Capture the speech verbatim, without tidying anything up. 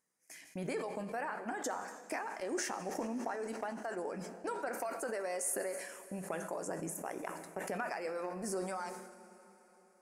Mi devo comprare una giacca e usciamo con un paio di pantaloni. Non per forza deve essere un qualcosa di sbagliato, perché magari avevamo bisogno anche